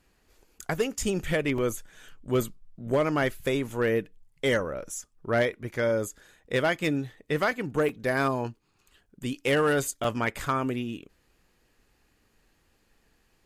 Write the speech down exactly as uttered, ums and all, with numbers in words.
I think Team Petty was was one of my favorite eras, right? Because if I can if I can break down the eras of my comedy